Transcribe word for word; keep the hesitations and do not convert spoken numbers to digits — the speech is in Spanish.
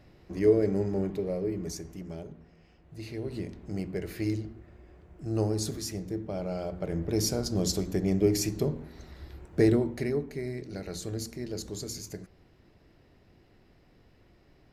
Dio en un momento dado y me sentí mal. Dije, oye, mi perfil no es suficiente para, para empresas, no estoy teniendo éxito, pero creo que la razón es que las cosas están